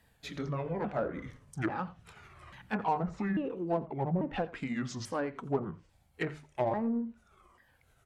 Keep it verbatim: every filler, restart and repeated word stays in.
She does not want a party. Yeah. yeah. And honestly, one, one of my pet peeves is like when, if I'm